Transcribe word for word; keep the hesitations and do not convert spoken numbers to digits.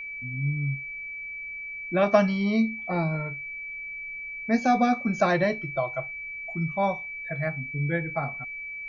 อืมแล้วตอนนี้เอ่อไม่ทราบว่าคุณทรายได้ติดต่อกับคุณพ่อแท้ๆของคุณด้วยหรือเปล่าครับ